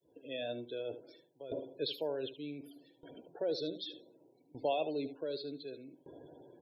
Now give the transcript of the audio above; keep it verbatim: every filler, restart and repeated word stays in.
And uh, but as far as being present, bodily present, and